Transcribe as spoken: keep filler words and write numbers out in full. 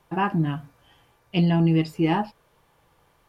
Wagner en la Universidad